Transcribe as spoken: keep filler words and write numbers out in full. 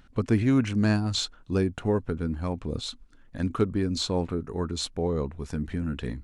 But the huge mass lay torpid and helpless, and could be insulted or despoiled with impunity.